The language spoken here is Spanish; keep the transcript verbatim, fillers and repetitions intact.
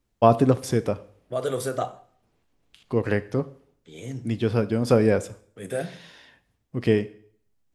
Battle of Z. Battle of Z. Correcto. Bien. Ni yo, sa- yo no sabía eso. ¿Viste? Ok.